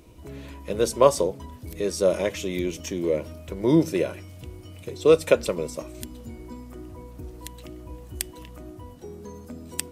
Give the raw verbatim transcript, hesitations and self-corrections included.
And this muscle is uh, actually used to, uh, to move the eye. Okay, so let's cut some of this off.